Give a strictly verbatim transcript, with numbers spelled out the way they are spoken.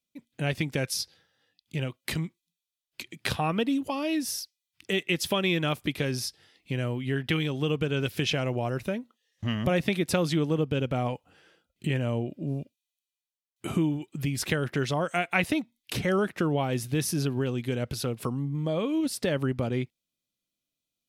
And I think that's, you know, com- comedy wise, it, it's funny enough because, you know, you're doing a little bit of the fish out of water thing, hmm. but I think it tells you a little bit about, you know, w- who these characters are. I, I think character wise, this is a really good episode for most everybody.